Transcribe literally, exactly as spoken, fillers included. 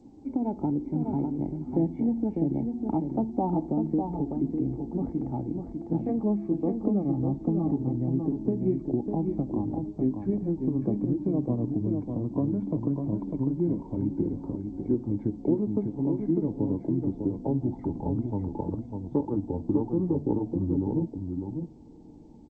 Շնորհակալություն հայտնել։ Վերջինս նշել է, Աստված պահապան ձեր փոքրիկ են, մխիթարի։ Նշենք, որ շուտով կլրանացան Ռուբենյանի դստեր երկու ամսականը։ Երկչույն հենց ծննդաբնից հրապարակում են լուսանկարներ, սակայն թաքցրել երեխայի դերը։ Եվ մինչև օրս էլ ծննդի հրապարակում դստեր ամբողջական լուսանկարներ, սակայն պարբերական հրապարակումները